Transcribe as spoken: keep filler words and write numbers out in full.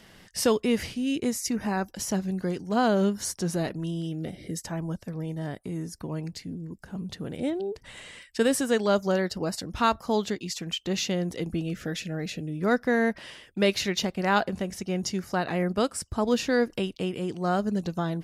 So if he is to have seven great loves, does that mean his time with Irina is going to come to an end? So this is a love letter to Western pop culture, Eastern traditions, and being a first generation New Yorker. Make sure to check it out. And thanks again to Flatiron Books, publisher of eight eight eight Love and the Divine